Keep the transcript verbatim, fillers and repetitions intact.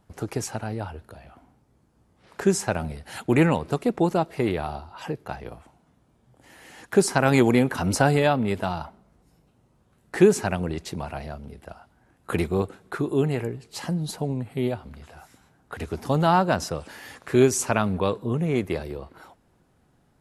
어떻게 살아야 할까요? 그 사랑에 우리는 어떻게 보답해야 할까요? 그 사랑에 우리는 감사해야 합니다. 그 사랑을 잊지 말아야 합니다. 그리고 그 은혜를 찬송해야 합니다. 그리고 더 나아가서 그 사랑과 은혜에 대하여